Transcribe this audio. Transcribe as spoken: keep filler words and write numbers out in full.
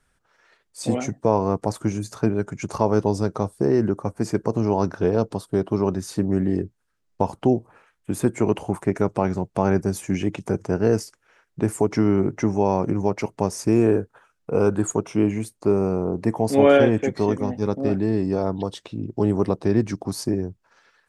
Si tu Ouais, pars, euh, parce que je sais très bien que tu travailles dans un café, et le café, c'est pas toujours agréable parce qu'il y a toujours des stimuli partout. Tu sais, tu retrouves quelqu'un, par exemple, parler d'un sujet qui t'intéresse. Des fois, tu, tu vois une voiture passer. Euh, des fois, tu es juste euh, ouais, déconcentré et tu peux effectivement. regarder la Ouais. télé. Il y a un match qui, au niveau de la télé, du coup, c'est,